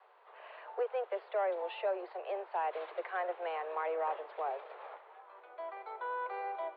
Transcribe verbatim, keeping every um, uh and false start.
We think this story will show you some insight into the kind of man Marty Robbins was.